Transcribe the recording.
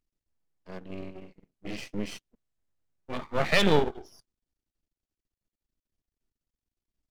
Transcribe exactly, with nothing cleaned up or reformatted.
يعني مش مش هو حلو.